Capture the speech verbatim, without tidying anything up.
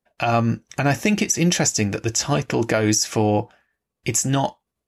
Um, and I think it's interesting that the title goes for, it's not